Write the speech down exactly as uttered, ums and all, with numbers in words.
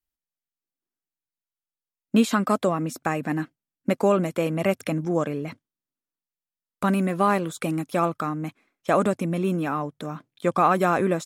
Nishan katoamispäivänä me kolme teimme retken vuorille. Panimme vaelluskengät jalkaamme ja odotimme linja-autoa, joka ajaa ylös